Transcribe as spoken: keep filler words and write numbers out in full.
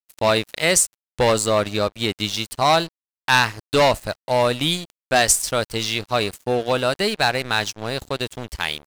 پنج اس بازاریابی دیجیتال اهداف عالی و استراتژی های فوق العاده ای برای مجموعه خودتون تعیین